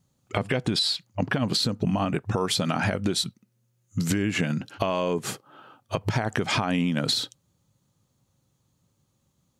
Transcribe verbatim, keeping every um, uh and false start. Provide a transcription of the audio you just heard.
I've got this, I'm kind of a simple-minded person. I have this vision of a pack of hyenas